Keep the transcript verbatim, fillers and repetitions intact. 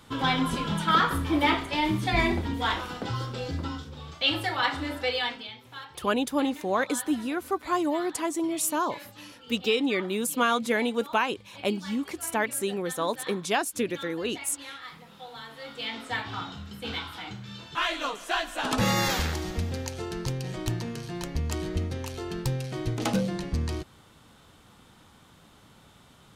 One, two, toss, connect, and turn. One. Thanks for watching this video on Dance Pop. twenty twenty-four is the year for prioritizing yourself. Begin your new smile journey with Byte, and you could start seeing results in just two to three weeks. Holazo Dance dot com. See you next time. I know salsa.